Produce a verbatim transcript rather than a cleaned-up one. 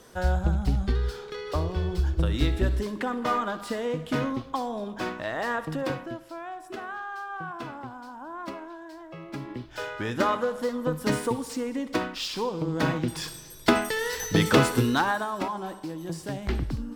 Oh, so if you think I'm gonna take you home after the first night, with all the things that's associated, sure right. Because tonight I wanna hear you say